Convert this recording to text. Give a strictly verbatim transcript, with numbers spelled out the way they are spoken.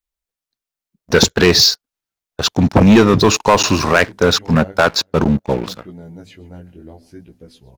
Després, es componia de dos cossos rectes connectats per un colze.